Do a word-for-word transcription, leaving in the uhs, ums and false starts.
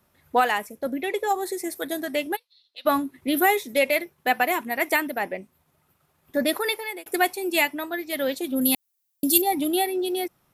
বলা আছে। তো ভিডিওটিকে অবশ্যই শেষ পর্যন্ত দেখবেন এবং রিভাইজ ডেটের ব্যাপারে আপনারা জানতে পারবেন। তো দেখুন এখানে দেখতে পাচ্ছেন যে এক নম্বরে যে রয়েছে জুনিয়র ইঞ্জিনিয়ার জুনিয়র ইঞ্জিনিয়ার